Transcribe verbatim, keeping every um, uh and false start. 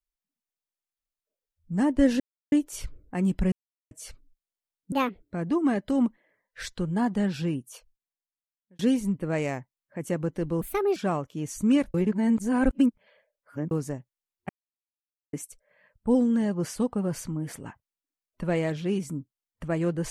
Надо жить, а не проживать. Да. Подумай о том, что надо жить. Жизнь твоя, хотя бы ты был самый жалкий из смертных, полная высокого смысла. Твоя жизнь, твое достоинство.